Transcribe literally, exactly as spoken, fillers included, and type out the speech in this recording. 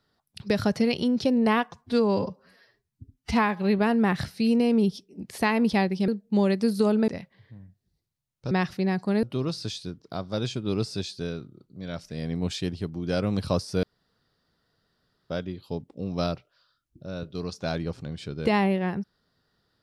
به خاطر اینکه نقد و تقریبا مخفی نمی سعی می‌کرده که مورد ظلم ده مخفی نکنه. درست داشته، اولش رو درست داشته میرفته، یعنی مشکلی که بوده رو میخواسته ولی خب اونور درست دریافت نمیشده. دقیقاً.